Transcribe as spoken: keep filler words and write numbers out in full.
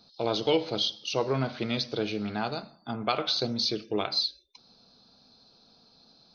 A les golfes s'obre una finestra geminada amb arcs semicirculars.